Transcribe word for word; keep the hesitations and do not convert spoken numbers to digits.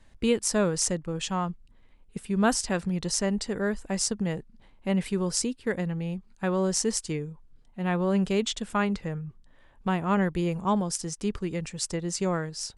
"Be it so," said Beauchamp. "If you must have me descend to earth, I submit, and if you will seek your enemy, I will assist you, and I will engage to find him, my honour being almost as deeply interested as yours."